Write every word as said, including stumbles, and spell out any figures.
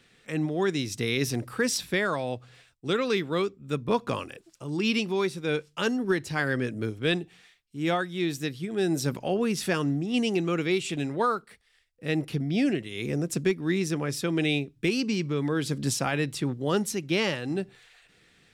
and more these days. And Chris Farrell literally wrote the book on it, a leading voice of the unretirement movement. He argues that humans have always found meaning and motivation in work and community. And that's a big reason why so many baby boomers have decided to once again